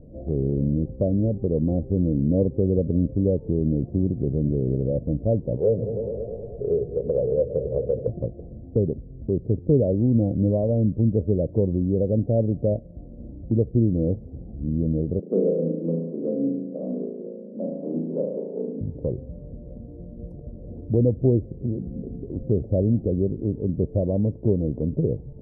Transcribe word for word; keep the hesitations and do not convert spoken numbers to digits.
en España, pero más en el norte de la península que en el sur, que es donde de verdad hacen falta. Bueno, eh, la verdad es que hacen falta. Pero eh, se espera alguna nevada en puntos de la cordillera cantábrica y los Pirineos, y en el resto sol. Bueno, pues ustedes saben que ayer empezábamos con el conteo.